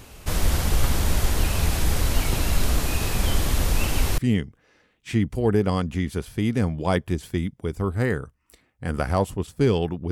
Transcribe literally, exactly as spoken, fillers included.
Perfume. She poured it on Jesus' feet and wiped his feet with her hair, and the house was filled with